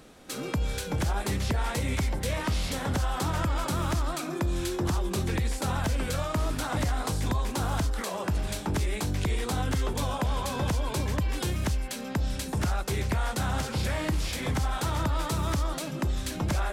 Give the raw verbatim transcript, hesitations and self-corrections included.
Горяча и бешена, а внутри соленая, словно кровь, текила любовь. Запекана женщина.